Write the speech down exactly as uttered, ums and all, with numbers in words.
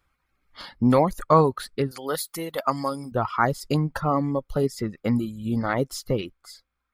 North Oaks is listed among the highest income places in the United States.